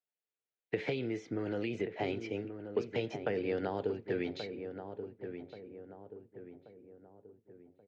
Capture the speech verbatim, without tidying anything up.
The famous Mona Lisa painting was painted by Leonardo da Vinci.